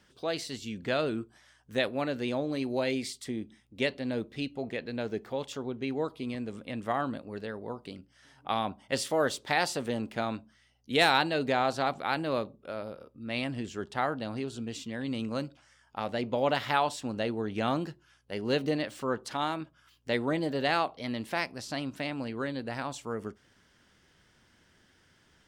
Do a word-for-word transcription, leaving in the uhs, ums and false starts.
places you go, that one of the only ways to get to know people, get to know the culture, would be working in the environment where they're working. Um, as far as passive income, yeah, I know guys. I've, I know a, a man who's retired now. He was a missionary in England. Uh, they bought a house when they were young. They lived in it for a time. They rented it out, and in fact, the same family rented the house for over